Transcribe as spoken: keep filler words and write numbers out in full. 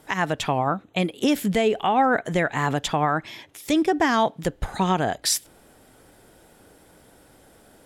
avatar, and if they are their avatar, think about the products